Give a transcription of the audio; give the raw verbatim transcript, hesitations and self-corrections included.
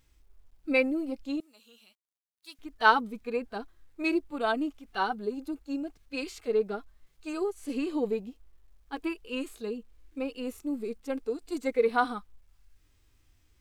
ਮੈਨੂੰ ਯਕੀਨ ਨਹੀਂ ਹੈ ਕੀ ਕਿਤਾਬ ਵਿਕਰੇਤਾ ਮੇਰੀ ਪੁਰਾਣੀ ਕਿਤਾਬ ਲਈ ਜੋ ਕੀਮਤ ਪੇਸ਼ ਕਰੇਗਾ ਕੀ ਉਹ ਸਹੀ ਹੋਵੇਗੀ, ਅਤੇ ਇਸ ਲਈ ਮੈਂ ਇਸ ਨੂੰ ਵੇਚਣ ਤੋਂ ਝਿਜਕ ਰਿਹਾ ਹਾਂ।